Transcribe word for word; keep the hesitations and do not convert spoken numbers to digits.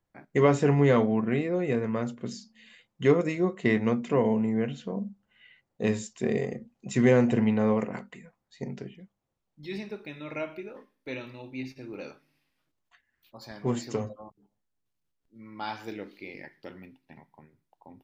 Y va a ser muy aburrido y además, pues, yo digo que en otro universo, este, si hubieran terminado rápido, siento yo. Yo siento que no rápido, pero no hubiese durado. O sea, no hubiese Justo. durado más de lo que actualmente tengo con, con